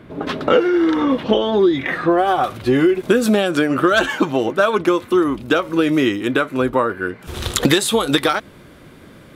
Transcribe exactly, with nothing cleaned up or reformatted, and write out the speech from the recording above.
Holy crap, dude. This man's incredible. That would go through definitely me and definitely Parker. This one, the guy